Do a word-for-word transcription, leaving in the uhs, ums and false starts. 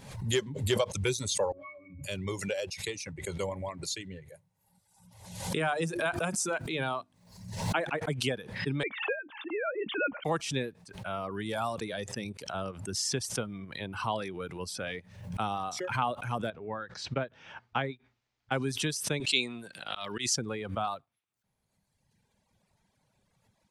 give give up the business for a while and move into education because no one wanted to see me again. Yeah, is, that's uh, you know, I, I, I get it. It makes sense. Yeah, it's an unfortunate uh, reality, I think, of the system in Hollywood. We'll say uh, sure. how how that works. But I I was just thinking uh, recently about